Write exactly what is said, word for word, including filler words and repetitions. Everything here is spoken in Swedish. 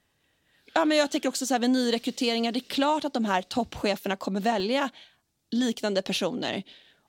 Ja, men jag tänker också så här, vid nyrekryteringar, det är klart att de här toppcheferna kommer välja liknande personer.